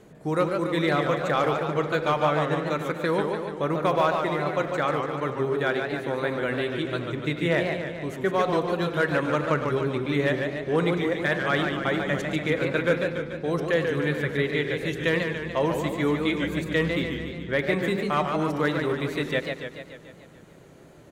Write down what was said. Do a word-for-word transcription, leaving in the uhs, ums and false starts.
गोरखपुर के लिए यहाँ पर चार अक्टूबर तक आप आवेदन कर सकते हो। फर्रुखाबाद के लिए यहाँ पर चार अक्टूबर दो हजार इक्कीस ऑनलाइन करने की अंतिम तिथि है। उसके बाद दोस्तों जो थर्ड नंबर पर जो निकली है वो निकली है N I I S T के अंतर्गत पोस्ट है जूनियर सेक्रेटरी असिस्टेंट और सिक्योरिटी असिस्टेंट की वैकेंसी आप पोस्ट वाइज नोटिस से चेक